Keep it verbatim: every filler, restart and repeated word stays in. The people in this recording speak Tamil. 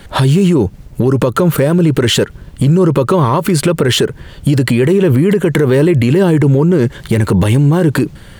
ஐயையோ, ஒரு பக்கம் ஃபேமிலி பிரஷர், இன்னொரு பக்கம் ஆஃபீஸ்ல பிரஷர், இதுக்கு இடையில வீடு கட்டுற வேலை டிலே ஆயிடுமோன்னு எனக்கு பயமா இருக்கு.